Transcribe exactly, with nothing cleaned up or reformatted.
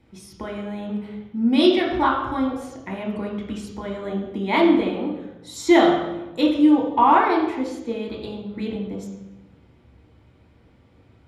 Spoiling major plot points. I am going to be spoiling the ending. So if you are interested in reading this